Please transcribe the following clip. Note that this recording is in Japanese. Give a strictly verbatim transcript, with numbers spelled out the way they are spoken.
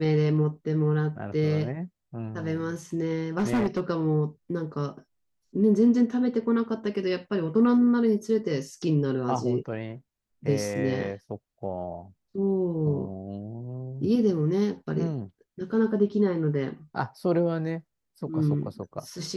目で持ってもらっなるほどてね。う食べまん。すね。わさびね。とかもなんか、ね、全然食べてこなかったけど、やっぱり大人になるにつれて好きになるあ、本味当に。ですえー、ね。そっか。うそう。ーん。家でもね、やっぱりうん。なかなかできないので、あ、それはね。そっかそっかうん、そっか。寿司